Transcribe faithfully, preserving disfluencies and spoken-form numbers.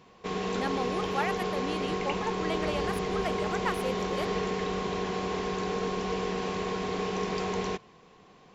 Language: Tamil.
நம்ம ஊர் வழக்கத்தை மீறி பொம்பளை பிள்ளைங்களை எல்லாம் ஸ்கூல்ல எவன்டா சேர்த்துது?